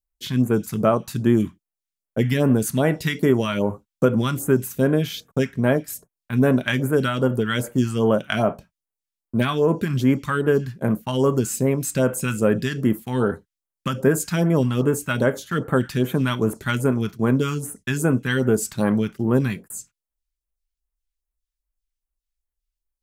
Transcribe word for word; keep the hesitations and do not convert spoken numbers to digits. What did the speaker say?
it's about to do. Again, this might take a while, but once it's finished, click Next, and then exit out of the RescueZilla app. Now open Gparted and follow the same steps as I did before, but this time you'll notice that extra partition that was present with Windows isn't there this time with Linux.